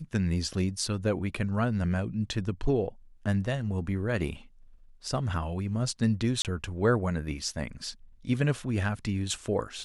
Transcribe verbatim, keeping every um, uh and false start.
lengthen these leads so that we can run them out into the pool, and then we'll be ready. Somehow we must induce her to wear one of these things, even if we have to use force.